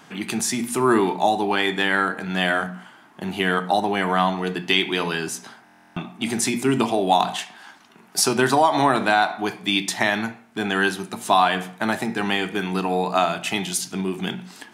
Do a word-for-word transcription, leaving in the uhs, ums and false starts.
You can see through all the way there and there and here, all the way around where the date wheel is. You can see through the whole watch. So there's a lot more of that with the ten than there is with the five, and I think there may have been little uh, changes to the movement.